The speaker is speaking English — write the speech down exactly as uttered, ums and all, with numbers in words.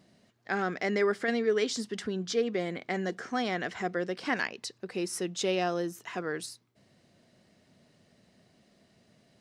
Um, and there were friendly relations between Jabin and the clan of Heber the Kenite. Okay, so Jael is Heber's